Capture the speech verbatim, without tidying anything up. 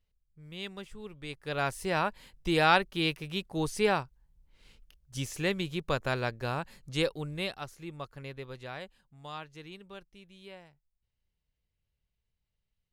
में मश्हूर बेकर आसेआ त्यार केक गी कोसेआ जिसलै मिगी पता लग्गा जे उ'न्नै असली मक्खनै दे बजाए मार्जरीन बरती दी ऐ।